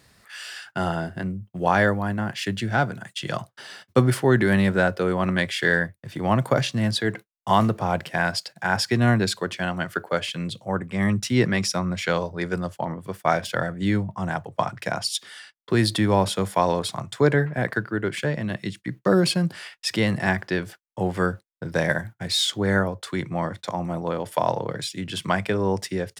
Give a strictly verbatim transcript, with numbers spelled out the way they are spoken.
Uh, and why or why not should you have an I G L? But before we do any of that, though, we want to make sure if you want a question answered on the podcast, ask it in our Discord channel meant for questions, or to guarantee it makes it on the show, leave it in the form of a five-star review on Apple Podcasts. Please do also follow us on Twitter at Kirk O'Shea and at H B Burson. It's getting active over there. I swear I'll tweet more to all my loyal followers. You just might get a little T F